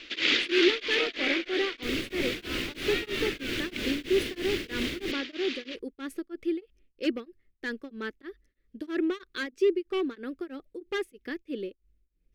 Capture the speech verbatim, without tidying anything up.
ଶ୍ରୀଲଙ୍କାର ପରମ୍ପରା ଅନୁସାରେ ଅଶୋକଙ୍କ ପିତା ବିନ୍ଦୁସାର ବ୍ରାହ୍ମଣବାଦର ଜଣେ ଉପାସକ ଥିଲେ ଏବଂ ତାଙ୍କ ମାତା ଧର୍ମା ଆଜୀବିକମାନଙ୍କର ଉପାସିକା ଥିଲେ।